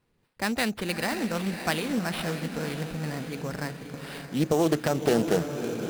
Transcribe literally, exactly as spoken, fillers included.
Контент в Телеграме должен быть полезен вашей аудитории, напоминает Егор Разиков. И по поводу контента.